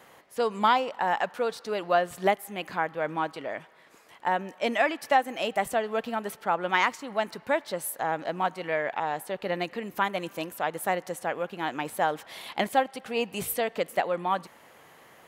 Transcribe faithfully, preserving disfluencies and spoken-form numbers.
So my uh, approach to it was, let's make hardware modular. Um, in early two thousand eight, I started working on this problem. I actually went to purchase um, a modular uh, circuit, and I couldn't find anything, so I decided to start working on it myself, and started to create these circuits that were modular.